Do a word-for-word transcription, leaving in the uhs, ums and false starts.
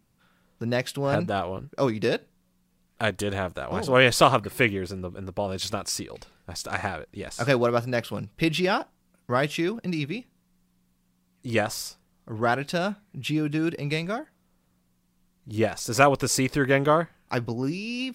The next one. Had that one. Oh, you did? I did have that one. Oh. So I, mean, I still have the figures in the in the ball. It's just not sealed. I, st- I have it. Yes. Okay. What about the next one? Pidgeot, Raichu, and Eevee. Yes. Rattata, Geodude, and Gengar. Yes. Is that with the see-through Gengar? I believe